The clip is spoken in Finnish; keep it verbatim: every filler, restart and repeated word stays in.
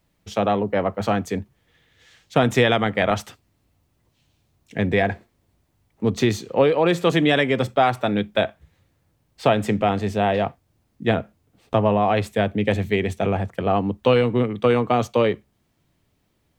jos saadaan lukea vaikka Sainzin, Sainzin elämänkerrasta. En tiedä. Mutta siis olisi tosi mielenkiintoista päästä nyt Sainzin pään sisään ja, ja tavallaan aistia, että mikä se fiilis tällä hetkellä on. Mutta toi on, toi on kans toi